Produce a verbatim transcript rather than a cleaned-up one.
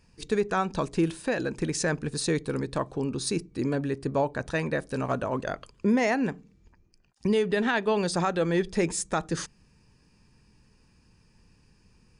Vid ett antal tillfällen, till exempel försökte de ta Kondo City men blev tillbaka trängda efter några dagar. Men nu den här gången så hade de uttänkt strategi